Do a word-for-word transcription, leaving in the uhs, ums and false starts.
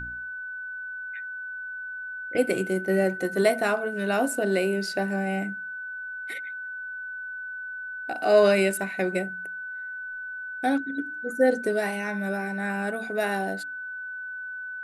ايه ده؟ ايه ده؟ ده ده تلاتة عمرو بن العاص ولا ايه؟ مش فاهمة يعني. اه هي صح بجد. انا خلاص خسرت بقى يا عم، بقى انا هروح بقى.